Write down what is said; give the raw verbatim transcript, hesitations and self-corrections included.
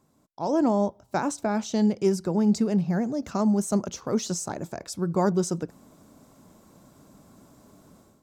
All in all, fast fashion is going to inherently come with some atrocious side effects, regardless of the